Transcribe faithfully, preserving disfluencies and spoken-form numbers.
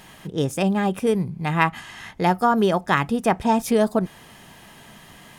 เอดส์ได้ง่ายขึ้นนะคะแล้วก็มีโอกาสที่จะแพร่เชื้อคน